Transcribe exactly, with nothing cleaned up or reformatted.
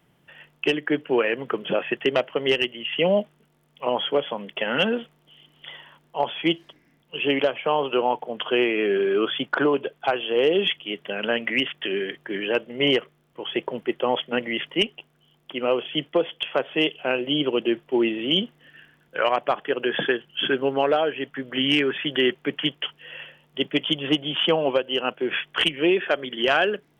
quelques poèmes comme ça. C'était ma première édition en soixante-quinze. Ensuite, j'ai eu la chance de rencontrer euh, aussi Claude Agege, qui est un linguiste euh, que j'admire pour ses compétences linguistiques, qui m'a aussi postfacé un livre de poésie. Alors à partir de ce, ce moment-là, j'ai publié aussi des petites, des petites éditions, on va dire un peu privées, familiales,